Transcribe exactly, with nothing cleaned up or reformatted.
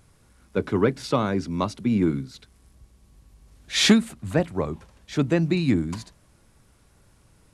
The correct size must be used. Schoof vet rope should then be used